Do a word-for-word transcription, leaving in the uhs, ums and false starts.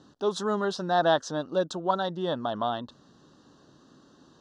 Those rumors and that accident led to one idea in my mind.